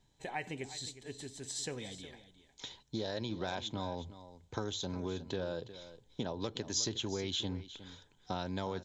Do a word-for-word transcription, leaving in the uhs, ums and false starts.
I think it's just it's just it's a silly idea. Yeah, any rational person would, uh, you know, look at the situation, uh, know it.